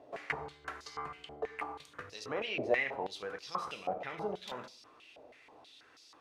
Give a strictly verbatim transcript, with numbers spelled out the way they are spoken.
There's many examples where the customer comes into contact